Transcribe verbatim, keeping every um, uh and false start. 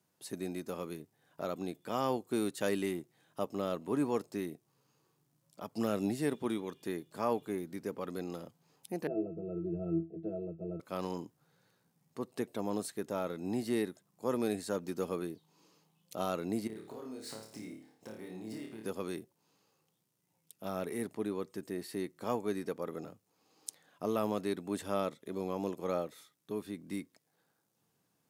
সেদিন দিতে হবে। আর আপনি কাউকে চাইলে আপনার পরিবর্তে, আপনার নিজের পরিবর্তে কাউকে দিতে পারবেন না। এটা আল্লাহ তাআলার বিধান, এটা আল্লাহ তাআলার কানুন। প্রত্যেকটা মানুষকে তার নিজের কর্মের হিসাব দিতে হবে, আর নিজের কর্মের শাস্তি তাকে নিজেই পেতে হবে, আর এর পরিবর্তে সে কাউকে দিতে পারবে না। আল্লাহ আমাদের বুঝার এবং আমল করার তৌফিক দিক।